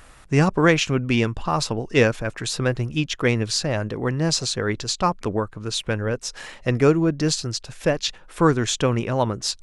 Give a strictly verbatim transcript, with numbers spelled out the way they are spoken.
The operation would be impossible if, after cementing each grain of sand, it were necessary to stop the work of the spinnerets and go to a distance to fetch further stony elements.